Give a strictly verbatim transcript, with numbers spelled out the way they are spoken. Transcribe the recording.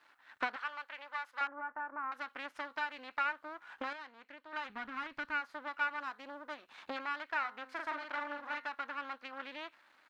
प्रधानमन्त्री निवास बालुवाटारमा आज प्रेस चौतारी नेपालको नयाँ नेतृत्वलाई बधाई तथा शुभकामना दिनुहुँदै एमालेका अध्यक्ष समेत रहनुभएका प्रधानमन्त्री ओलीले